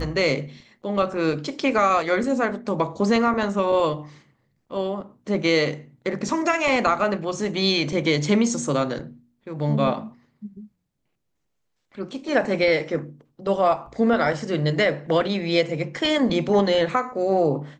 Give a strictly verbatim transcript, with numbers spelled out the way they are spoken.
있는데 뭔가 그 키키가 열세 살부터 막 고생하면서 어 되게 이렇게 성장해 나가는 모습이 되게 재밌었어 나는. 그리고 어, 뭔가 그리고 키키가 되게 이렇게 너가 보면 알 수도 있는데 머리 위에 되게 큰 리본을 하고